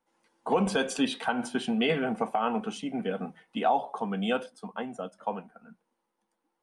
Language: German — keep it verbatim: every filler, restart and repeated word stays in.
Grundsätzlich kann zwischen mehreren Verfahren unterschieden werden, die auch kombiniert zum Einsatz kommen können.